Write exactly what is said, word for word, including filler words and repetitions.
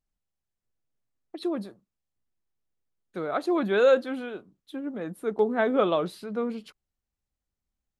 而且我觉对，而且我觉得就是就是每次公开课老师都是